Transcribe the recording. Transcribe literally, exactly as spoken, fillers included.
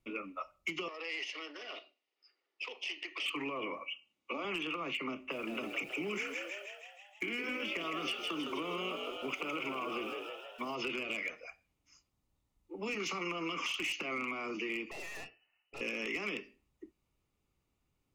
İdareetmede çok ciddi kusurlar var. Rayon icra hakimiyyətlerinden tutmuş, yüz yardım çıksın bura muhtelif nazir, nazirlere kadar. Bu insanlarla xüsus işlənilməlidir. E, yani